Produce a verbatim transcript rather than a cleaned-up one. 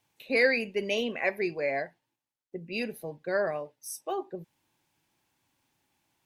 carried the name everywhere. The beautiful girl spoke of